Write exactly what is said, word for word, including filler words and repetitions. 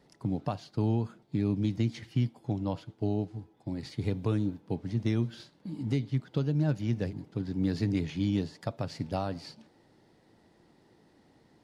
Como pastor, eu me identifico com o nosso povo, com esse rebanho do povo de Deus, e dedico toda a minha vida, todas as minhas energias, capacidades